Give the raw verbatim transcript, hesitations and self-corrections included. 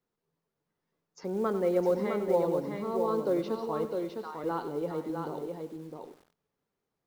請問你有冇聽過龍蝦灣對出海對出海啦？你喺邊度？